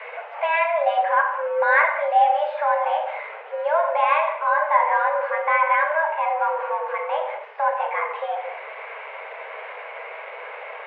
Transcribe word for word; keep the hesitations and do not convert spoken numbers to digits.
Spain लेखक mark लेविसोनले यो band on the run भन्दा राम्रो एल्बम हो भन्ने सोचेका थिए।